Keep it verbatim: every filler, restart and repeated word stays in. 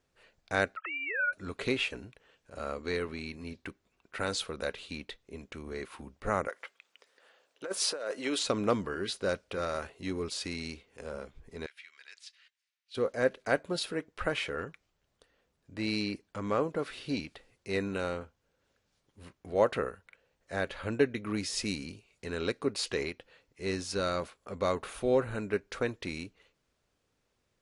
at location uh, where we need to transfer that heat into a food product. Let's uh, use some numbers that uh, you will see uh, in a few minutes. So at atmospheric pressure, the amount of heat in uh, water at one hundred degrees C in a liquid state is uh, about four hundred twenty